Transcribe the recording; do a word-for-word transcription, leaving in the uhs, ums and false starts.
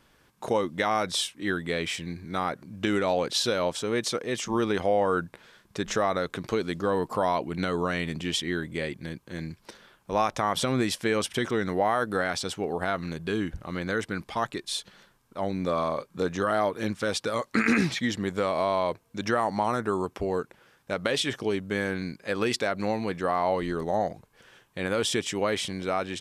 quote, God's irrigation, not do it all itself. So it's it's really hard to try to completely grow a crop with no rain and just irrigating it. And a lot of times, some of these fields, particularly in the wiregrass, that's what we're having to do. I mean, there's been pockets on the the drought infest, uh, excuse me, the uh, the drought monitor report that basically been at least abnormally dry all year long. And in those situations, I just